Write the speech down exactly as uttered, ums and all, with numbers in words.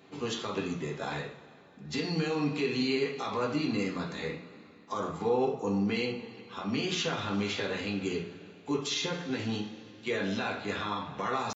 खुशखबरी देता है जिनमें उनके लिए अबदी नेमत है और वो उनमें हमेशा हमेशा रहेंगे। कुछ शक नहीं कि अल्लाह के यहाँ बड़ा